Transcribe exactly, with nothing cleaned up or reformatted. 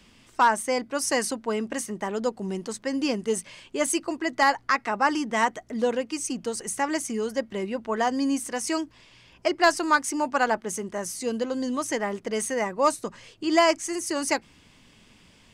fase del proceso pueden presentar los documentos pendientes y así completar a cabalidad los requisitos establecidos de previo por la administración. El plazo máximo para la presentación de los mismos será el trece de agosto y la extensión se